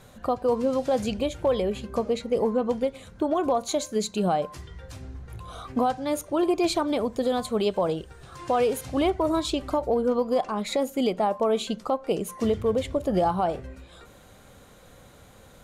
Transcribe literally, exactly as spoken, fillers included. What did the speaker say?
শিক্ষককে অভিভাবকরা জিজ্ঞেস করলে ওই শিক্ষকের সাথে অভিভাবকদের তুমুল বচসার সৃষ্টি হয়। ঘটনায় স্কুল গেটের সামনে উত্তেজনা ছড়িয়ে পড়ে। পরে স্কুলের প্রধান শিক্ষক অভিভাবকদের আশ্বাস দিলে তারপরে শিক্ষককে স্কুলে প্রবেশ করতে দেওয়া হয়।